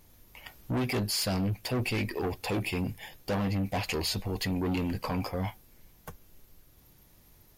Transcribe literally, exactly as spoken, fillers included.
Wigod's son Tokig or Toking died in battle supporting William the Conqueror.